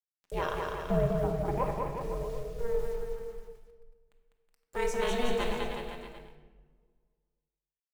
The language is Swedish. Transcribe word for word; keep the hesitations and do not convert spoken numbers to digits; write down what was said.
Ja, du som är liten.